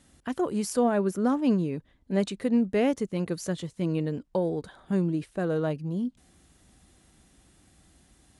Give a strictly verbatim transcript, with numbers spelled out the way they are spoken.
I thought you saw I was loving you, and that you couldn't bear to think of such a thing in an old, homely fellow like me."